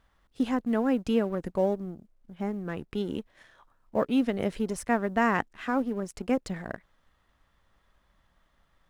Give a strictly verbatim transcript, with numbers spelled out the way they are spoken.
He had no idea where the golden hen might be, or even if he discovered that, how he was to get to her.